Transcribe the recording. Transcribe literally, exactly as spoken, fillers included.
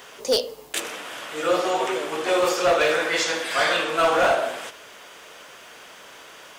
थे। ఈరోజు ఉద్యోగస్తుల బైఫర్కేషన్ ఫైనల్ ఉన్నా కూడా